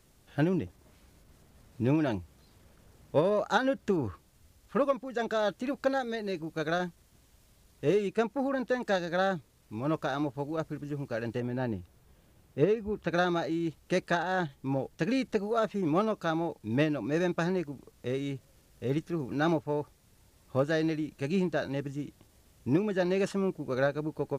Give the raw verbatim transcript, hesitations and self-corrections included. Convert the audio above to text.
Anu ni, nunang. Oh, anu tu. Flo kampu jangka tiru kena me ne ku kakra. Eh, kampu huran ten kakra. Mono ka amo fogu afir pujung ka den temenani. Eh, ku takra ma i keka mo. Takri tagu afi mono ka mo meno meben pahne ku eh elitru namo fo. Hoza eneli kagi hinta nebeji. Numa jan nega semun ku kakra kabu koko